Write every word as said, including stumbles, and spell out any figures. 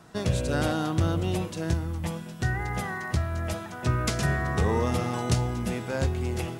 Next time I'm in town, though I won't be back here,